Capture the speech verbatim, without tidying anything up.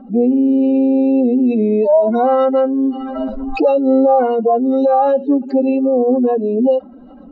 به أهانا كلا بل لا تكرمون اليتيم